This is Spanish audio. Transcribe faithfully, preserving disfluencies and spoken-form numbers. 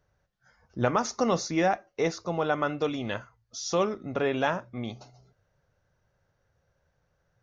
La más conocida es como la mandolina "sol-re-la-mi".